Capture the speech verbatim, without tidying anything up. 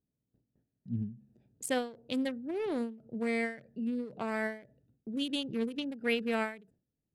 Mhm. So in the room where you are leaving you're leaving the graveyard